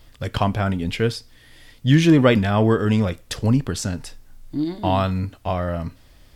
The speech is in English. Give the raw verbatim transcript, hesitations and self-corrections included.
like compounding interest. Usually right now we're earning like twenty percent mm. on our um,